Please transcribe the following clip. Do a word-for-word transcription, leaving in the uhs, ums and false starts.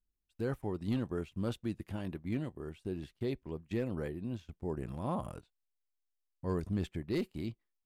Therefore, the universe must be the kind of universe that is capable of generating and supporting laws. Or with Mister Dickey,